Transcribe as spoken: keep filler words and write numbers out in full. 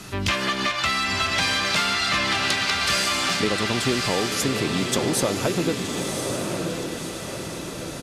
美國總統川普星期二早上喺佢嘅